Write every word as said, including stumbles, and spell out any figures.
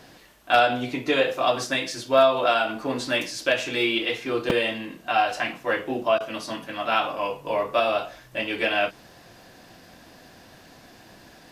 Um, you could do it for other snakes as well, um, corn snakes especially. If you're doing a tank for a ball python or something like that, or, or a boa, then you're going to